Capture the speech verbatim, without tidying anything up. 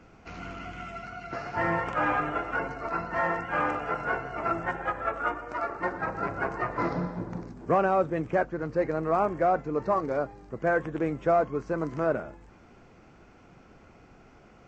Ronau has been captured and taken under armed guard to Latonga, preparatory to being charged with Simmons' murder.